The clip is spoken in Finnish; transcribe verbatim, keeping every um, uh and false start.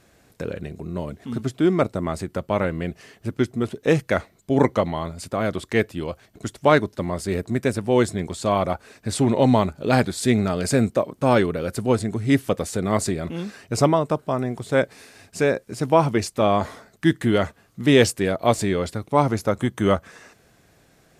niin kuin noin. Kun se pystyy ymmärtämään sitä paremmin, niin se pystyy myös ehkä purkamaan sitä ajatusketjua ja pystyy vaikuttamaan siihen, että miten se voisi niin kuin saada sen sun oman lähetyssignaalin sen ta- taajuudelle, että se voisi niin kuin hiffata sen asian. Mm. Ja samalla tapaa niin kuin se, se, se vahvistaa kykyä viestiä asioista, vahvistaa kykyä